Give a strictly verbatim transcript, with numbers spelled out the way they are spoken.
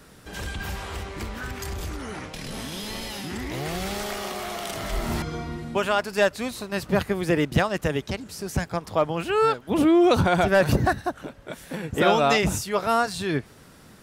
Bonjour à toutes et à tous, on espère que vous allez bien. On est avec Calypso cinquante-trois, bonjour. euh, Bonjour. Tu vas bien? Et on va. est sur un jeu